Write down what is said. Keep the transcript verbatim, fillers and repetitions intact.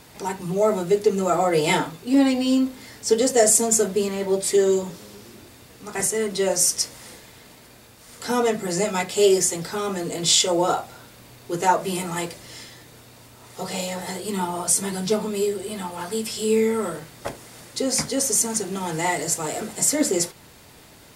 like more of a victim than I already am. You know what I mean? So just that sense of being able to, like I said, just come and present my case and come and, and show up without being like, okay, you know, somebody gonna jump on me, you know, when I leave here, or just just a sense of knowing that it's like, seriously, it's